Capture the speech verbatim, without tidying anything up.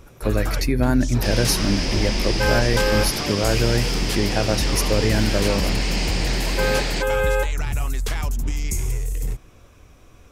kolektivan intereson je propraj konstruaĵoj, kiuj havas historian valoron.